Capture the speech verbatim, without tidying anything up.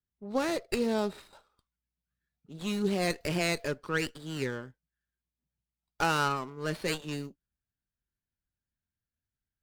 What if you had had a great year? Um, let's say you